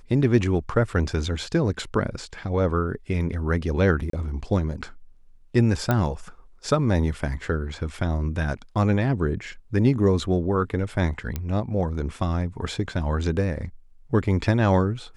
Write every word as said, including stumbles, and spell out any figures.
Individual preferences are still expressed, however, in irregularity of employment. In the South, some manufacturers have found that, on an average, the Negroes will work in a factory not more than five or six hours a day, working ten hours